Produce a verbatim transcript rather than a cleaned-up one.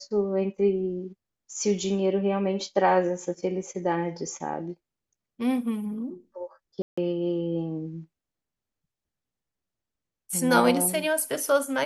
entre se o dinheiro realmente traz essa felicidade, sabe? Uhum. Porque Senão eles não, seriam as pessoas mais